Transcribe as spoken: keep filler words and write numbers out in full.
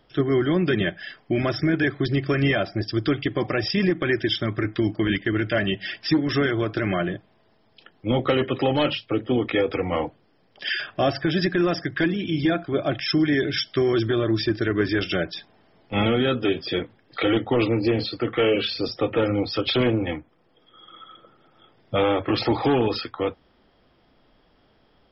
Що ви у Лондоні, у мас-медіях узникла неясність. Ви тільки попросили політичного притулку в Великій Британії, ці вже його отримали? Ну, коли патлумачыць, притулок я атрымаў. А скажите, калі ласка, калі і як вы адчулі, што з Беларусі трэба з'язджаць? Ну, ведаеце, калі кожны дзень сутыкаешся з тотальным сачэннем, прыслухоўвался к